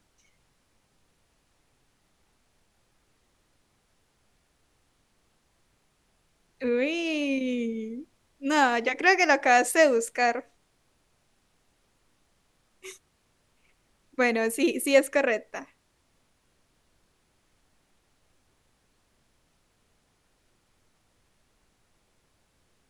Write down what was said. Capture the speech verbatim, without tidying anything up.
Uy. No, yo creo que lo acabaste de buscar. Bueno, sí, sí es correcta.